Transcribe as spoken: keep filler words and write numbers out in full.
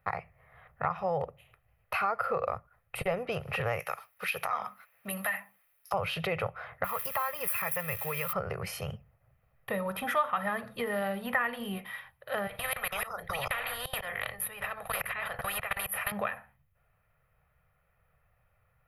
排，然后塔可卷饼之类的，不知道。哦，明白。哦，是这种。然后意大利菜在美国也很流行。对，我听说好像呃意大利呃因为美国有很多意大利裔的人，所以他们会开很多意大利餐馆。